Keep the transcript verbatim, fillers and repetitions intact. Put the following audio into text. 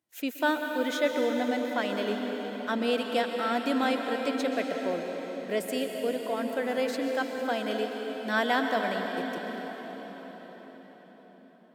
FIFA പുരുഷ tournament ഫൈനലിൽ America ആദ്യമായി പ്രത്യക്ഷപ്പെട്ടപ്പോൾ ബ്രസീൽ ഒരു കോൺഫെഡറേഷൻ കപ്പ് ഫൈനലിൽ നാലാം തവണയും എത്തി.